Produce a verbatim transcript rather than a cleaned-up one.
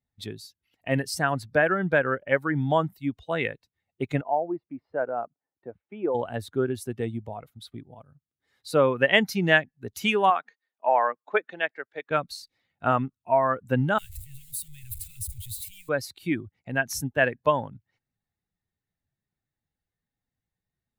and it sounds better and better every month you play it, it can always be set up to feel as good as the day you bought it from Sweetwater. So the N T neck, the T-lock, our quick connector pickups, um, are the nut is also made of tusk, which is T U S Q, and that's synthetic bone.